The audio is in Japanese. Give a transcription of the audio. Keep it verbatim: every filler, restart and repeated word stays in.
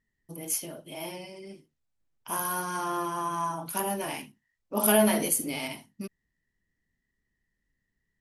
そうですよね。あー、わからない。わからないですね。